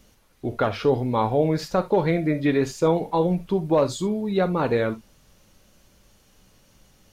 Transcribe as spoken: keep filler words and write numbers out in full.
O cachorro marrom está correndo em direção a um tubo azul e amarelo.